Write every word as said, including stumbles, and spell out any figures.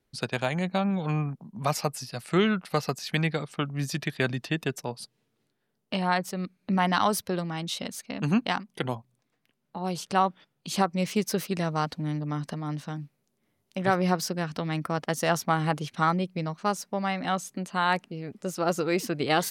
Seid ihr reingegangen und was hat sich erfüllt, was hat sich weniger erfüllt? Wie sieht die Realität jetzt aus? Ja, also in meiner Ausbildung meinst du jetzt, gell? Mhm, Ja. genau. Oh, ich glaube, ich habe mir viel zu viele Erwartungen gemacht am Anfang. Ich glaube, ich habe so gedacht, oh mein Gott. Also erstmal hatte ich Panik wie noch was vor meinem ersten Tag. Ich, das war so wirklich so die erste